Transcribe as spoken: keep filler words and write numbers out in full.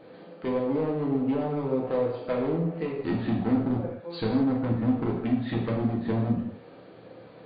promuove un dialogo trasparente. Esse encontro será uma ocasião propícia para o iniciar